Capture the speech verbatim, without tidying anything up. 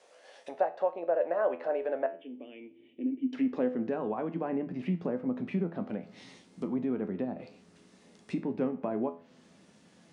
In fact, talking about it now, we can't even imagine buying an M P three player from Dell. Why would you buy an M P three player from a computer company? But we do it every day. People don't buy what...